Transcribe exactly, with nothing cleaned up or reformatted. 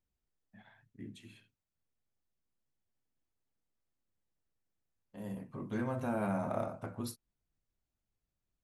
Entendi. É, o problema da, da, cos-